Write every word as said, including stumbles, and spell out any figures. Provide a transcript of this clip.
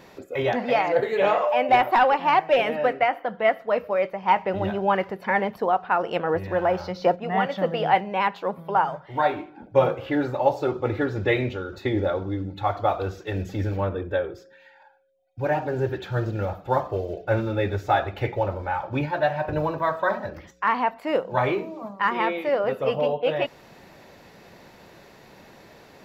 Yeah, yes. You know? And that's how it happens. Yeah. But that's the best way for it to happen when yeah. you want it to turn into a polyamorous yeah. relationship. You Naturally. want it to be a natural flow. Right. But here's also, but here's the danger too, though. We talked about this in season one of the Does. What happens if it turns into a throuple and then they decide to kick one of them out? We had that happen to one of our friends. I have too. Right? I have too. It's, it, it, it,